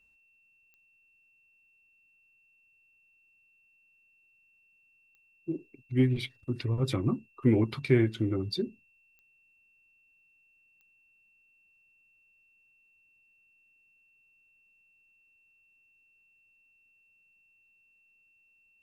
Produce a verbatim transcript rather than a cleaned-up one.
이백이십 볼트로 하지 않아? 그럼 어떻게 충전하지?